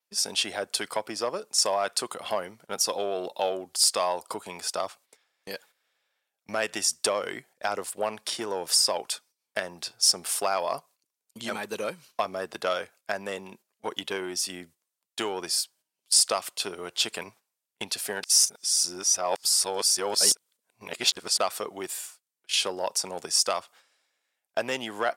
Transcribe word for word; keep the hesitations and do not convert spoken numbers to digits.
and she had two copies of it. So I took it home, and it's all old style cooking stuff. Yeah. Made this dough out of one kilo of salt and some flour. You made the dough? I made the dough. And then what you do is you do all this stuff to a chicken, interference, sauce, stuff it with shallots and all this stuff. And then you wrap